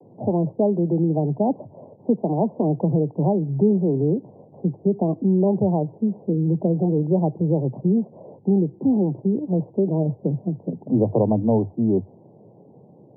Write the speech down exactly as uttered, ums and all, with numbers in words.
provinciales de deux mille vingt-quatre se tiendra sur un corps électoral dégelé, ce qui est un impératif, j'ai eu l'occasion de le dire à plusieurs reprises. Nous ne pouvons plus rester dans la situation actuelle. Il va falloir maintenant aussi... Euh...